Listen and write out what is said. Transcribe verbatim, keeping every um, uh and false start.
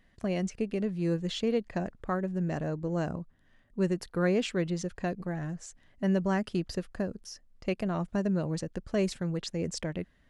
plans he could get a view of the shaded cut part of the meadow below, with its grayish ridges of cut grass and the black heaps of coats, taken off by the mowers at the place from which they had started.